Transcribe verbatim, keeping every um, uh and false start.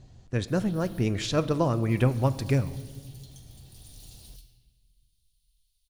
There's nothing like being shoved along when you don't want to go.